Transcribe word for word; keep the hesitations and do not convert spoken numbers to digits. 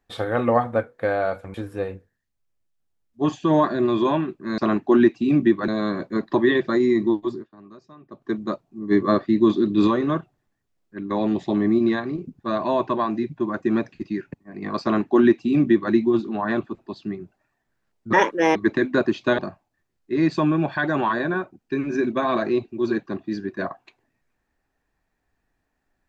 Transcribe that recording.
شغال لوحدك آه، في مش ازاي؟ بص، هو النظام آه، مثلا كل تيم بيبقى آه، الطبيعي في اي جزء في هندسه. انت بتبدا بيبقى في جزء الديزاينر اللي هو المصممين يعني. فاه طبعا دي بتبقى تيمات كتير يعني. مثلا كل تيم بيبقى ليه جزء معين في التصميم. بتبدا تشتغل ايه، يصمموا حاجه معينه، تنزل بقى على ايه، جزء التنفيذ بتاعك.